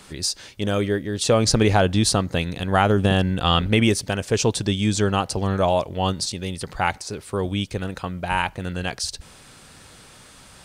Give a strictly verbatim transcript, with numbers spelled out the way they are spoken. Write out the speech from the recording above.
You know, you're, you're showing somebody how to do something, and rather than um, maybe it's beneficial to the user not to learn it all at once, you know, they need to practice it for a week and then come back, and then the next